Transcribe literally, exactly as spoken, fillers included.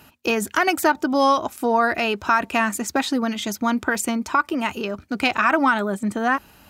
is unacceptable for a podcast, especially when it's just one person talking at you. Okay, I don't want to listen to that.